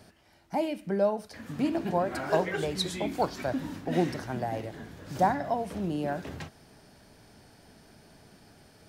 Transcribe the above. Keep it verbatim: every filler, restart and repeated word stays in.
Hij heeft beloofd binnenkort ook lezers van Vorsten rond te gaan leiden. Daarover meer